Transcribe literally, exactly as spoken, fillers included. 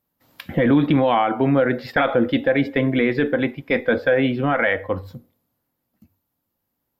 È l'ultimo album registrato dal chitarrista inglese per l'etichetta Charisma Records.